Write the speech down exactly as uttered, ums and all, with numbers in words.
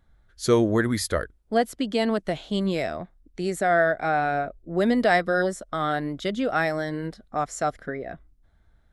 So where do we start? Let's begin with the Haenyeo. These are uh, women divers on Jeju Island off South Korea.